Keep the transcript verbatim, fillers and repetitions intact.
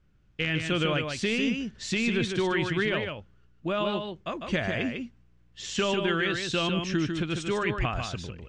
And, and so they're so like, like, see, see, see the, the story's, story's real. real. Well, well okay. okay. So, so there, there is, is some truth, truth to the story, story possibly. possibly.